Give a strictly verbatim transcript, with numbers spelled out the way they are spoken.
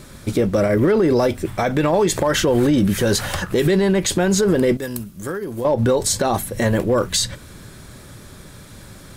But I really like, I've been always partial to Lee because they've been inexpensive and they've been very well built stuff and it works.